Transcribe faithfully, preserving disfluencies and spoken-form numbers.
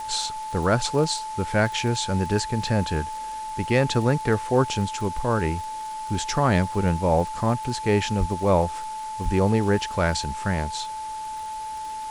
The restless, the factious, and the discontented began to link their fortunes to a party whose triumph would involve confiscation of the wealth of the only rich class in France.